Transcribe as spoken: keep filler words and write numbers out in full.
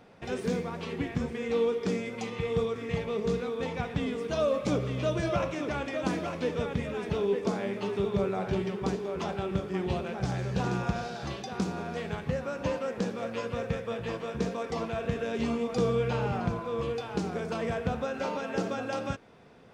We do me old thing in the old neighborhood and make I feel so good. So we rock it down the line, make her feel so fine. So girl, I do you mind, and I love you all the time. And I never, never, never, never, never, never, never gonna let you go. Cause I got love, love, love, love.